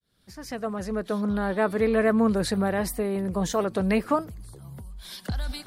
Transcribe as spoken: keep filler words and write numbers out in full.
Σας εδώ μαζί με τον Γαβρίλ Ρεμούντο σήμερα στην κονσόλα των ήχων.